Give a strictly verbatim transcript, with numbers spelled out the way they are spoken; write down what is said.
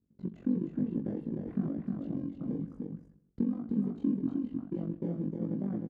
To truly treasure those in the power to change course, to march and achieve much beyond all things all about.